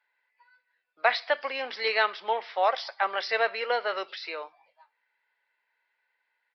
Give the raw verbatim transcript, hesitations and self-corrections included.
Va establir uns lligams molt forts amb la seva vila d'adopció.